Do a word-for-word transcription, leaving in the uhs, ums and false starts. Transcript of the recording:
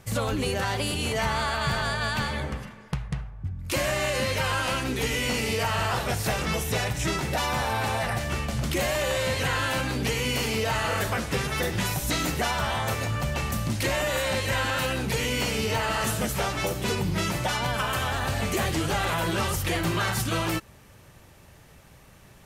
solidaridad. Qué gran día, besarnos y ayudar. Qué gran día, repartir felicidad. Qué gran día, es nuestra oportunidad de ayudar a los que más lo